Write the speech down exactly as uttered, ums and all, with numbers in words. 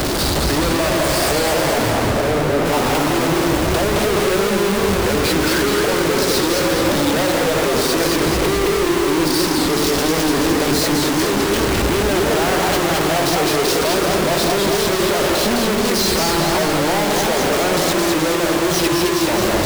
Nós temos feito aquilo que está ao nosso alcance e não nos justifica.